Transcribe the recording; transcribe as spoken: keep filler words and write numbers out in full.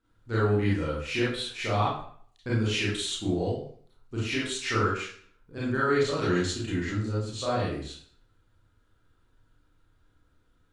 There will be the ship's shop and the ship's school, the ship's church, and various other institutions and societies.